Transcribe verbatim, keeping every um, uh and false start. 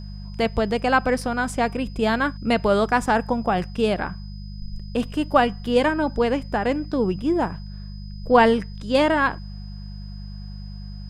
Después de que la persona sea cristiana, me puedo casar con cualquiera. Es que cualquiera no puede estar en tu vida. Cualquiera